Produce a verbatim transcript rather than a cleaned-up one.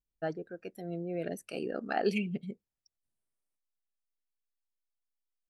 Yo creo que también me hubieras caído mal.